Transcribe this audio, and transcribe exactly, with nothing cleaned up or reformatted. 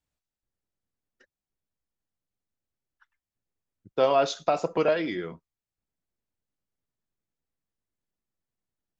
Então, eu acho que passa por aí.